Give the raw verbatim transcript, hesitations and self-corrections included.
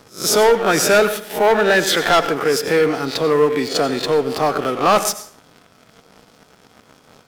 So myself, former Leinster captain Chris Pym and Tulla Rugby's Johnny Tobin talk about lots.